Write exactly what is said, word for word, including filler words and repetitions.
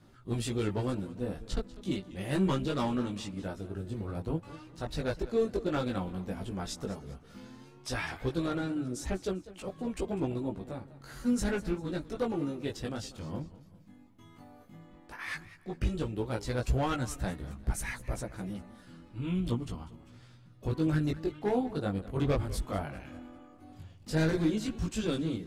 음식을 먹었는데 첫 끼 맨 먼저 나오는 음식이라서 그런지 몰라도 잡채가 뜨끈뜨끈하게 나오는데 아주 맛있더라고요. 자, 고등어는 살 좀 조금 조금 먹는 것보다 큰 살을 들고 그냥 뜯어 먹는 게 제 맛이죠. 딱 굽힌 정도가 제가 좋아하는 스타일이에요. 바삭바삭하니 음 너무 좋아. 고등어 한 입 뜯고 그 다음에 보리밥 한 숟갈. 자, 그리고 이 집 부추전이